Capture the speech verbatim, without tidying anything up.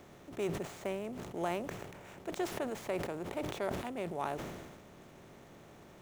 be the same length, but just for the sake of the picture, I made Y